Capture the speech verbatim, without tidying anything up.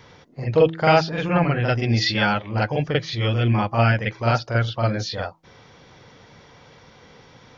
En tot cas, és una manera d'iniciar la confecció del mapa de clústers valencià.